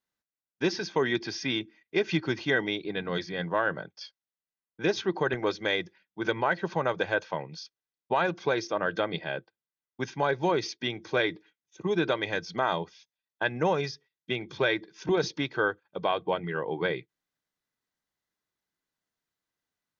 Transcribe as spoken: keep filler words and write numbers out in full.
This is for you to see if you could hear me in a noisy environment. This recording was made with a microphone of the headphones while placed on our dummy head, with my voice being played through the dummy head's mouth and noise being played through a speaker about one meter away.